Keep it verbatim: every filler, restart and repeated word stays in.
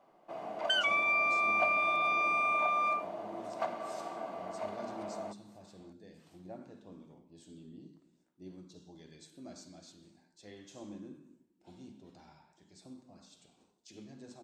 세 가지 말씀을 선포하셨는데 동일한 패턴으로 예수님이 네 번째 복에 대해서도 말씀하십니다. 제일 처음에는 복이 있도다 이렇게 선포하시죠. 지금 현재